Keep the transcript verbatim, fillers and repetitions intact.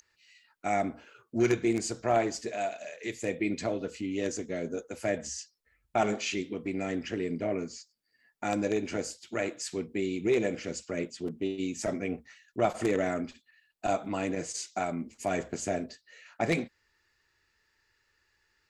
um, would have been surprised uh, if they'd been told a few years ago that the Fed's balance sheet would be nine trillion dollars and that interest rates would be, real interest rates would be something roughly around uh, minus um, five percent. I think